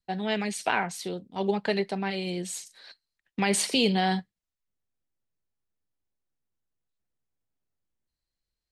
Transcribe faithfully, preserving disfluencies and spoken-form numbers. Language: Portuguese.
Não é mais fácil? Alguma caneta mais, mais fina?